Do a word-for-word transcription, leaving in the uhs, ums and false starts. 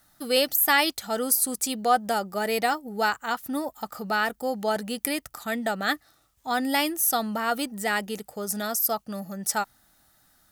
वेबसाइटहरू सूचीबद्ध गरेर वा आफ्नो अखबारको वर्गीकृत खण्डमा अनलाइन सम्भावित जागिर खोज्न सक्नुहुन्छ।